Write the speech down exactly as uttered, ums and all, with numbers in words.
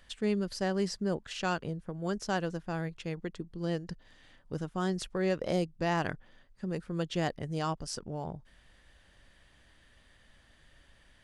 stream of Sally's milk shot in from one side of the firing chamber to blend with a fine spray of egg batter coming from a jet in the opposite wall.